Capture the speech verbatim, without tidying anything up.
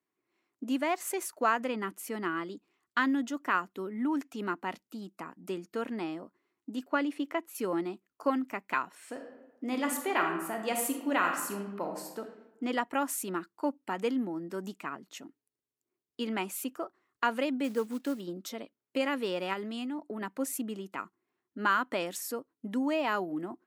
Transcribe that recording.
Diverse squadre nazionali hanno giocato l'ultima partita del torneo di qualificazione CONCACAF nella speranza di assicurarsi un posto nella prossima Coppa del Mondo di calcio. Il Messico avrebbe dovuto vincere per avere almeno una possibilità, ma ha perso due a uno